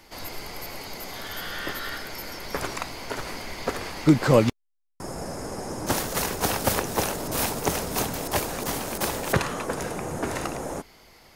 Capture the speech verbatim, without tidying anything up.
Good call.